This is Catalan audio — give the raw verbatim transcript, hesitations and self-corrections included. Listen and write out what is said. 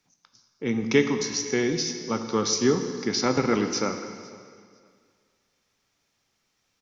En què consisteix l'actuació que s'ha de realitzar?